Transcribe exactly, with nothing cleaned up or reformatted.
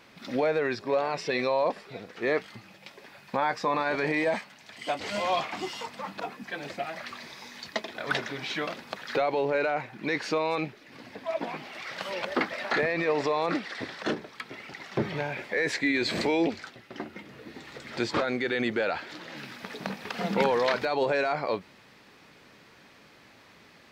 Weather is glassing off. Yep. Mark's on over here. Oh, I was going to say, that was a good shot. Double header. Nick's on. Daniel's on. Esky is full. Just doesn't get any better. All right, double header of